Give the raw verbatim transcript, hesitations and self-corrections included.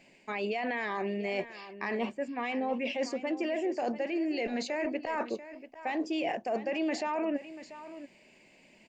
معينة، عن عن احساس معين هو بيحسه، فانت لازم تقدري المشاعر بتاعته، فانت تقدري مشاعره.